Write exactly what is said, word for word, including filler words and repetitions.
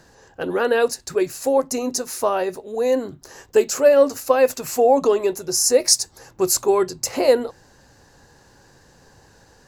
and ran out to a fourteen to five win. They trailed five to four going into the sixth, but scored ten